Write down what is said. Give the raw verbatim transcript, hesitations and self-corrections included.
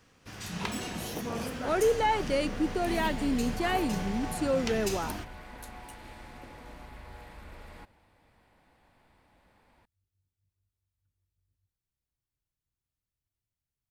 Orílẹ̀-èdè Equatorial Guinea jẹ́ ìlú tí ó rẹwà.